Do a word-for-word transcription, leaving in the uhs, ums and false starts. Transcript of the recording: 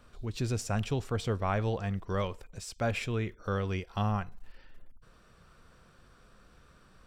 which is essential for survival and growth, especially early on.